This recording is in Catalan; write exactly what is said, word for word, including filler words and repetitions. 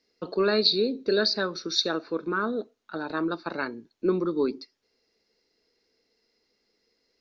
El col·legi té la seu social formal a la Rambla Ferran, número vuit.